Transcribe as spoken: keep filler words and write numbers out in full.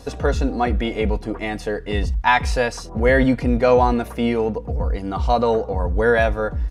this person might be able to answer is access where you can go on the field or in the huddle or wherever.